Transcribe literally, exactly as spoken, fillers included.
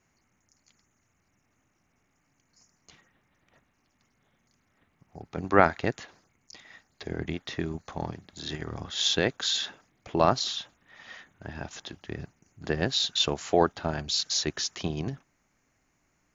open bracket, thirty-two point zero six plus, I have to do this, so four times sixteen,